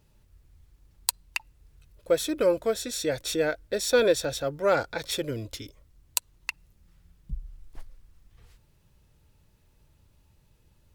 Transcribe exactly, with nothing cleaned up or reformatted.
Kwasi Dɔnkɔ sisi akyea ɛsiane sasabro a akye no nti.